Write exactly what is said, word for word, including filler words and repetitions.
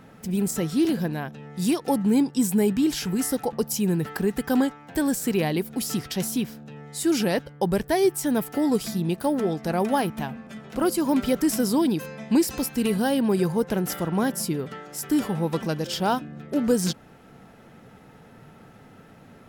Вінса Гіллігана є одним із найбільш високо оцінених критиками телесеріалів усіх часів. Сюжет обертається навколо хіміка Уолтера Уайта. Протягом п'яти сезонів ми спостерігаємо його трансформацію з тихого викладача у безжального